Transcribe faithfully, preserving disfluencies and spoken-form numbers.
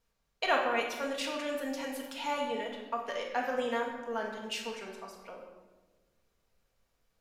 It operates from the Children's Intensive Care Unit of the Evelina London Children's Hospital.